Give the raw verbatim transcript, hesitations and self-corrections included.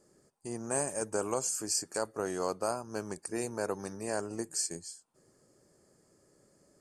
Είναι εντελώς φυσικά προϊόντα με μικρή ημερομηνία λήξης.